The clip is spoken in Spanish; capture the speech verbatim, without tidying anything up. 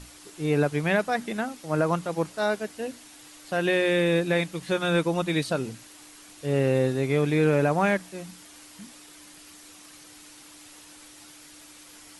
Y en la primera página, como en la contraportada, ¿cachai? Sale las instrucciones de cómo utilizarlo. Eh, de que es un libro de la muerte.